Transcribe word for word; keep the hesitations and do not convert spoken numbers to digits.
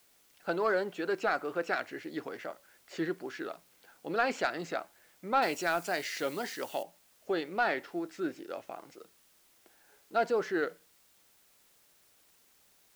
很多人觉得价格和价值是一回事儿，其实不是的。我们来想一想，卖家在什么时候会卖出自己的房子？那就是